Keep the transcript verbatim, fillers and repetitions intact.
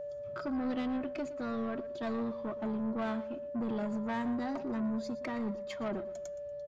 Como gran orquestador tradujo al lenguaje de las bandas la música del choro.